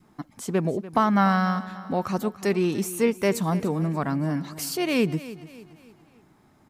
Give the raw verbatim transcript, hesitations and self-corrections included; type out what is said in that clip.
집에 뭐 오빠나 뭐 가족들이 있을 때 저한테 오는 거랑은 확실히 느...